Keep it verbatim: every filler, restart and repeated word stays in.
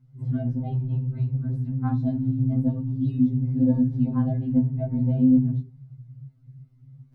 Time to make a great first impression, and so huge kudos to you, Heather, because every day you have